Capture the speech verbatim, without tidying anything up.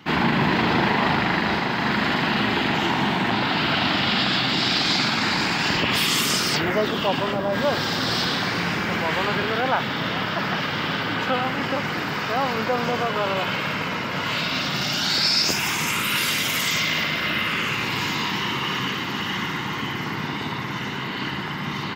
पवन लाग्यो पवन फेरि होला उल्टा उल्टा गरेर